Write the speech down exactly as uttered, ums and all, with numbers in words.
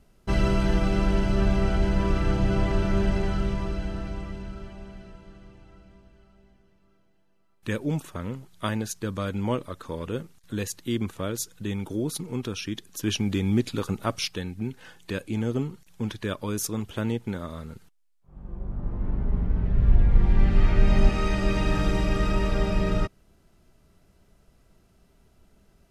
Der Umfang eines der beiden Mollakkorde lässt ebenfalls den großen Unterschied zwischen den mittleren Abständen der inneren und der äußeren Planeten erahnen.